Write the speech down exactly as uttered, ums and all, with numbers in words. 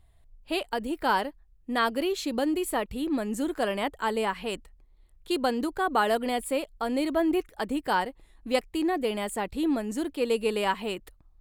हे अधिकार नागरी शिबंदीसाठी मंजूर करण्यात आले आहेत की बंदुका बाळगण्याचे अनिर्बंधित अधिकार व्यक्तींना देण्यासाठी मंजूर केले गेले आहेत.